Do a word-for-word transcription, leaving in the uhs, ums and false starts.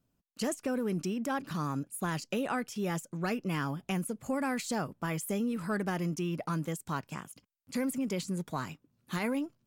Just go to Indeed.com slash ARTS right now and support our show by saying you heard about Indeed on this podcast. Terms and conditions apply. Hiring?